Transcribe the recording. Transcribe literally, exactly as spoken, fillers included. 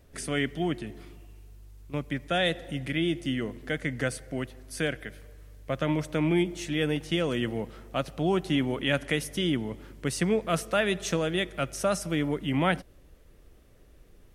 к своей плоти, но питает и греет ее, как и Господь, Церковь. Потому что мы члены тела Его, от плоти Его и от костей Его. Посему оставит человек отца своего и мать,